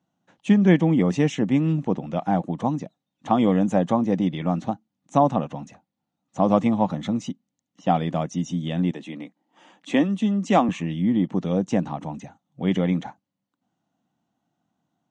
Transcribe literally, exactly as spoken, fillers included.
军队中有些士兵不懂得爱护庄稼，常有人在庄稼地里乱窜，糟蹋了庄稼。曹操听后很生气，下了一道极其严厉的军令，全军将士一律不得践踏庄稼，违者令斩。